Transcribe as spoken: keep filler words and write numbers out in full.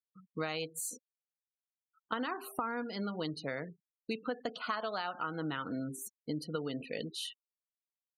writes, "On our farm in the winter, we put the cattle out on the mountains into the wintridge.